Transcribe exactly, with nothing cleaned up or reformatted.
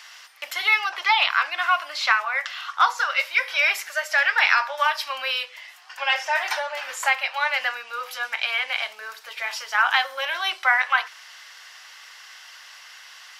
Continuing with the day, I'm gonna hop in the shower. Also, if you're curious, because I started my Apple Watch when we, when I started building the second one and then we moved them in and moved the dressers out, I literally burnt like